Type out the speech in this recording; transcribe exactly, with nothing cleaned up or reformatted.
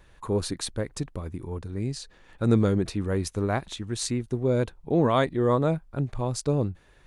course expected by the orderlies, and the moment he raised the latch he received the word, "All right, Your Honour," and passed on.